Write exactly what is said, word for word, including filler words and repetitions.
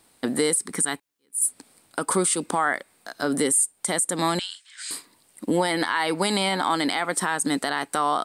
of this because I think it's a crucial part of this testimony. When I went in on an advertisement that I thought